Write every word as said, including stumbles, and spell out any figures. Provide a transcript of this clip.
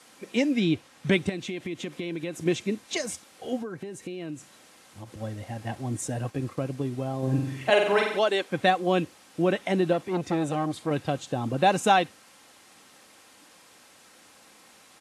in the Big Ten championship game against Michigan, just over his hands. Oh boy, they had that one set up incredibly well, and had a great what if if that one would have ended up into his arms for a touchdown. But that aside,